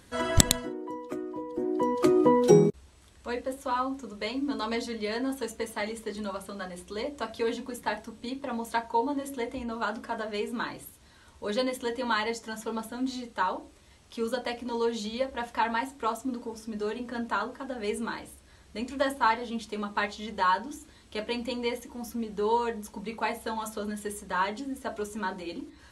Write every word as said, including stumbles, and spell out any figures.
Oi pessoal, tudo bem? Meu nome é Juliana, sou especialista de inovação da Nestlé. Estou aqui hoje com o Startupi para mostrar como a Nestlé tem inovado cada vez mais. Hoje a Nestlé tem uma área de transformação digital que usa a tecnologia para ficar mais próximo do consumidor e encantá-lo cada vez mais. Dentro dessa área a gente tem uma parte de dados, que é para entender esse consumidor, descobrir quais são as suas necessidades e se aproximar dele.